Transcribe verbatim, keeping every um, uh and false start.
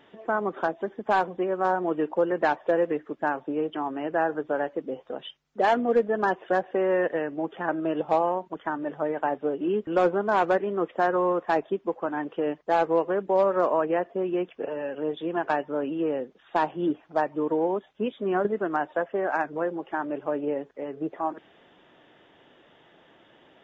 من متخصص تغذیه و مدیر کل دفتر بهبود تغذیه جامعه در وزارت بهداشت. در مورد مصرف مکمل‌ها، مکمل‌های غذایی، لازم اول این نکته رو تاکید بکنن که در واقع با رعایت یک رژیم غذایی صحیح و درست هیچ نیازی به مصرف انواع مکمل‌های ویتامین